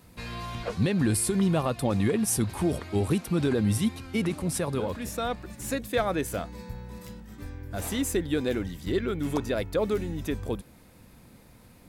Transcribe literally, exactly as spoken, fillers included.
Même le semi-marathon annuel se court au rythme de la musique et des concerts de rock. Le plus simple, c'est de faire un dessin. Ainsi, c'est Lionel Olivier, le nouveau directeur de l'unité de production.